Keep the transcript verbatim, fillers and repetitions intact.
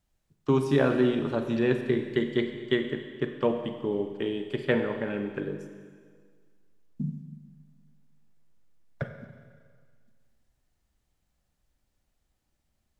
Tú sí has leído, o sea, si lees, ¿qué, qué, qué, qué, qué, qué tópico, qué, qué género generalmente lees?